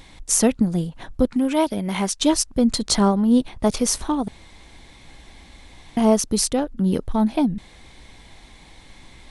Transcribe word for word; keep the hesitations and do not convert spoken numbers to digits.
Certainly, but Noureddin has just been to tell me that his father has bestowed me upon him.